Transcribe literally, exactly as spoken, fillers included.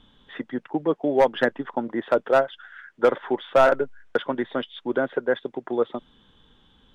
município de Cuba, com o objetivo, como disse atrás, de reforçar as condições de segurança desta população.